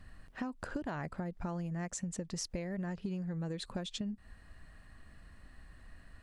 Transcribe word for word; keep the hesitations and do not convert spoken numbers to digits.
"How could I?" cried Polly in accents of despair, not heeding her mother's question.